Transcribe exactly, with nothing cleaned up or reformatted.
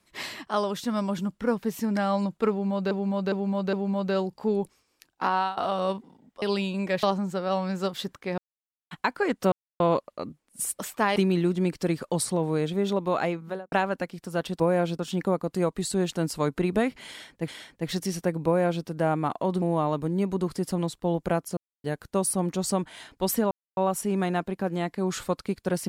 ale už tam má možno profesionálnu prvú modelovú modelovú modelovú modelku a uh, link a šla som sa veľmi zo všetkého. Ako je to s tými ľuďmi, ktorých oslovuješ, vieš, lebo aj veľa práve takýchto začiatkov boja, že točníkov, ako ty opisuješ ten svoj príbeh, tak, tak všetci sa tak boja, že teda ma odmú, alebo nebudú chcieť so mnou spolupracovať, a kto som, čo som. Posielala si im aj napríklad nejaké už fotky, ktoré si